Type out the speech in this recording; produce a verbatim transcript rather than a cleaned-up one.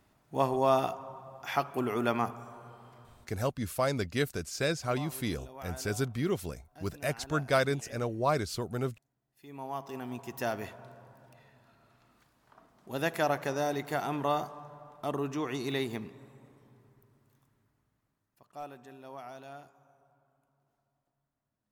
وهو حق العلماء. Can help you find the gift that says how you feel and says it beautifully with expert guidance and a wide assortment of في مواطن من كتابه. وذكر كذلك أمر الرجوع إليهم فقال جل وعلا